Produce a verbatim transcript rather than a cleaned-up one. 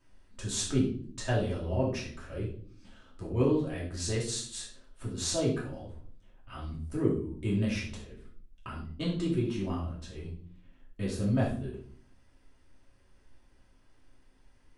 To speak teleologically, the world exists for the sake of and through initiative, and individuality is the method